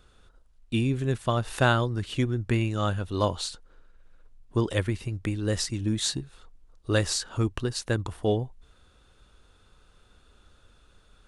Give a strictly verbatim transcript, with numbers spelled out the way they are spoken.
Even if I found the human being I have lost, will everything be less elusive, less hopeless than before?